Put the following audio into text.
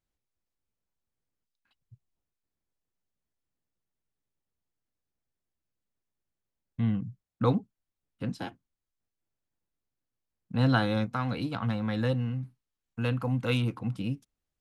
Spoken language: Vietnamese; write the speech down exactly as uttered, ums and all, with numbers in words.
Ừ, đúng, chính xác. Nên là tao nghĩ dạo này mày lên lên công ty thì cũng chỉ